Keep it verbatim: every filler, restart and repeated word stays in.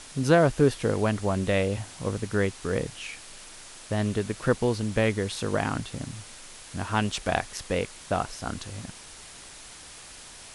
And Zarathustra went one day over the great bridge. Then did the cripples and beggars surround him, and a hunchback spake thus unto him.